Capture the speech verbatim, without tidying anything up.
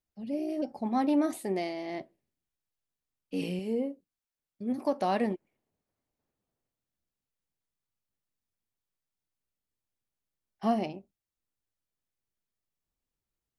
それ困りますね。ええ、そんなことあるん。はい。